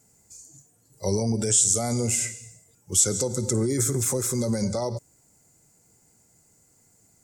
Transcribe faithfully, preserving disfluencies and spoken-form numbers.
Ao longo destes anos, o setor petrolífero foi fundamental